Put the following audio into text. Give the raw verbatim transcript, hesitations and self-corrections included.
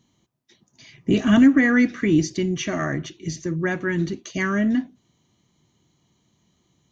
The honorary priest in charge is the Reverend Karen